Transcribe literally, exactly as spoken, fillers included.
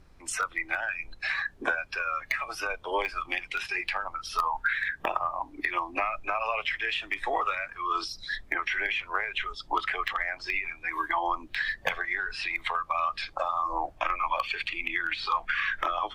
in seventy-nine that uh, Cobazet boys have made it to state tournament. So, um, you know, not not a lot of tradition before that. It was, you know, tradition rich was, was Coach Ramsey, and they were going every year, it seemed, for about, uh, I don't know, about fifteen years. So, uh,